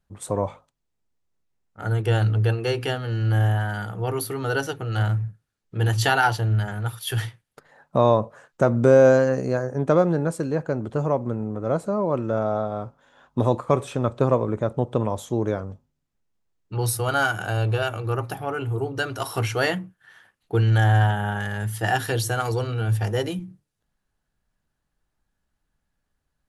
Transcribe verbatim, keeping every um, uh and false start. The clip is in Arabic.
بصراحة. انا كان كان جاي كده من آه، بره سور المدرسه، كنا بنتشعلق عشان آه، ناخد شويه. اه. طب آه، يعني انت بقى من الناس اللي هي كانت بتهرب من المدرسة، ولا ما فكرتش انك تهرب قبل كده تنط من على السور يعني؟ بص، وانا آه، جا- جربت حوار الهروب ده متاخر شويه. كنا في اخر سنه اظن في اعدادي.